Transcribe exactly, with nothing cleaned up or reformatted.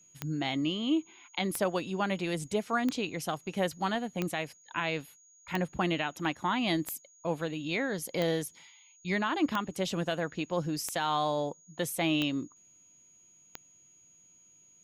many. And so what you want to do is differentiate yourself, because one of the things I've I've kind of pointed out to my clients over the years is you're not in competition with other people who sell the same